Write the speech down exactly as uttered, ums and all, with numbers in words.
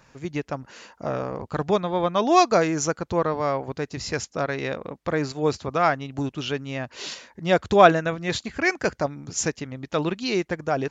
в виде там карбонового налога, из-за которого вот эти все старые производства, да, они будут уже не, не актуальны на внешних рынках, там с этими металлургией и так далее.